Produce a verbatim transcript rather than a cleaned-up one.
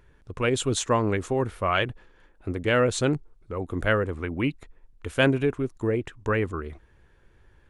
The place was strongly fortified, and the garrison, though comparatively weak, defended it with great bravery.